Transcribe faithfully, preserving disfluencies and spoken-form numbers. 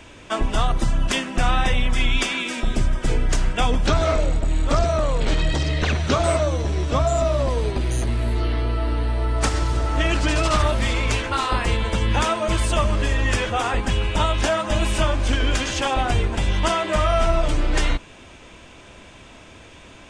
not deny me. Now go, go, go, go. It will all be mine, power so divine. I'll tell the sun to shine on